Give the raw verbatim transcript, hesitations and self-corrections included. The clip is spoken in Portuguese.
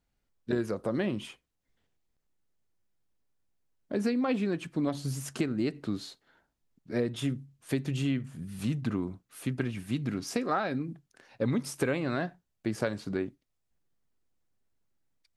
Exatamente. Mas aí imagina, tipo, nossos esqueletos é, de, feito de vidro, fibra de vidro, sei lá, é, é muito estranho, né? Pensar nisso daí.